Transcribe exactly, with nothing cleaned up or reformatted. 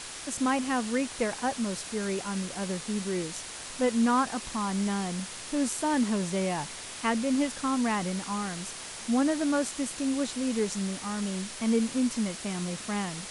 This might have wreaked their utmost fury on the other Hebrews, but not upon Nun, whose son Hosea had been his comrade in arms, one of the most distinguished leaders in the army, and an intimate family friend.